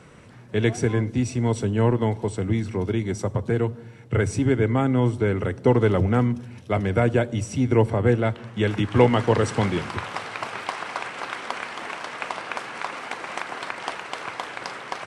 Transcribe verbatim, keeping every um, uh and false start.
El excelentísimo señor don José Luis Rodríguez Zapatero recibe de manos del rector de la UNAM la medalla Isidro Fabela y el diploma correspondiente.